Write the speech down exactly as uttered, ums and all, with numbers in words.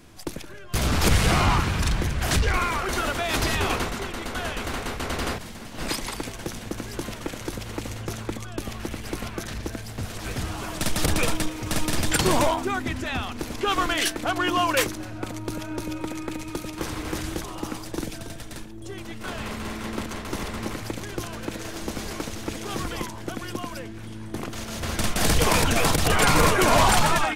Target down! Cover me! I'm reloading! Changing mag! Reloading! Cover me! I'm reloading! Enemy